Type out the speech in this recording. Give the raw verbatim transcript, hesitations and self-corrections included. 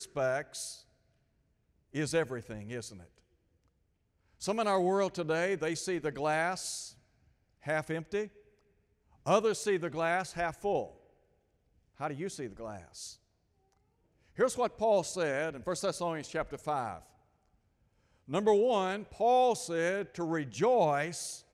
respects is everything, isn't it? Some in our world today, they see the glass half empty. Others see the glass half full. How do you see the glass? Here's what Paul said in First Thessalonians chapter five. Number one, Paul said to rejoice